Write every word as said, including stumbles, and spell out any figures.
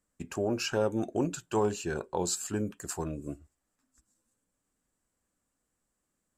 Die Tonscherben und Dolche aus Flint gefunden.